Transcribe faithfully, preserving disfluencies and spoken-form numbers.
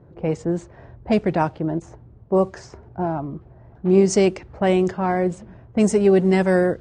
cases, paper documents, books, um, music, playing cards, things that you would never